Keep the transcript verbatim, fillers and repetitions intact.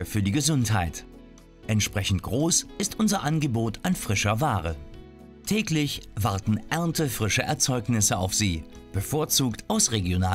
für die Gesundheit. Entsprechend groß ist unser Angebot an frischer Ware. Täglich warten erntefrische Erzeugnisse auf Sie, bevorzugt aus regionalen